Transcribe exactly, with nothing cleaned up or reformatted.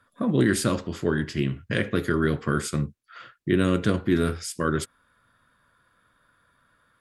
Humble yourself before your team. Act like a real person. You know, don't be the smartest